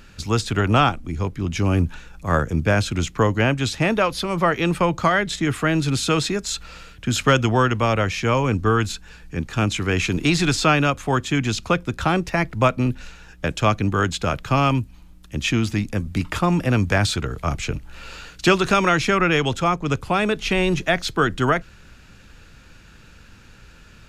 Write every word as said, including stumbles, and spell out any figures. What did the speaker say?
listed or not. We hope you'll join our ambassadors program. Just hand out some of our info cards to your friends and associates to spread the word about our show and birds and conservation. Easy to sign up for, too. Just click the contact button at talkin birds dot com and choose the Become an Ambassador option. Still to come on our show today, we'll talk with a climate change expert, direct